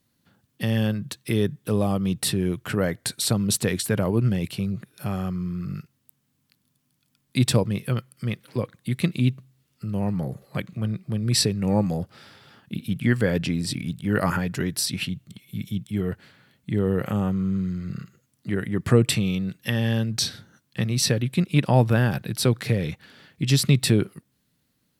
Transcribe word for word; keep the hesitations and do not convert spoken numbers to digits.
And it allowed me to correct some mistakes that I was making. Um, he told me, I mean, look, you can eat normal. Like when, when we say normal, you eat your veggies, you eat your hydrates, you eat you eat your your um your your protein, and and he said you can eat all that. It's okay. You just need to